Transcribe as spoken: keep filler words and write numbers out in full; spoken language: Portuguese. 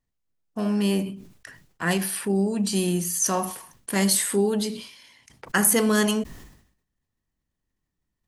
comer iFood, só fast food, a semana